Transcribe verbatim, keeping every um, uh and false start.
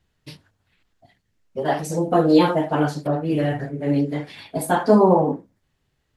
e dare questa compagnia per farla sopravvivere praticamente. È stato